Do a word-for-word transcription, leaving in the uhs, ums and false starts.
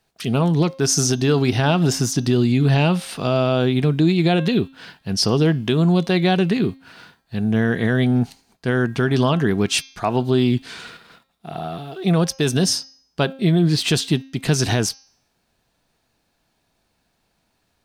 you know, look, this is the deal we have. This is the deal you have. Uh, you know, do what you got to do. And so they're doing what they got to do. And they're airing their dirty laundry, which probably, uh, you know, it's business. But you know, it's just because it has